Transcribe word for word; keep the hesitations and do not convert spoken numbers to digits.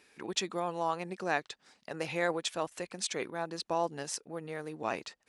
which had grown long in neglect, and the hair which fell thick and straight round his baldness, were nearly white.